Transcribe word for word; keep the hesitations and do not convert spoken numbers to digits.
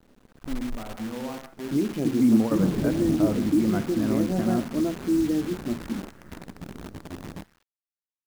You can be more of a test of the Max Nano antenna.